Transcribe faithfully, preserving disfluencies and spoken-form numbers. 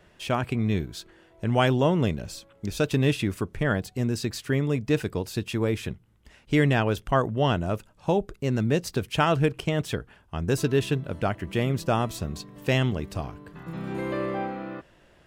shocking news, and why loneliness is such an issue for parents in this extremely difficult situation. Here now is part one of Hope in the Midst of Childhood Cancer on this edition of Doctor James Dobson's Family Talk.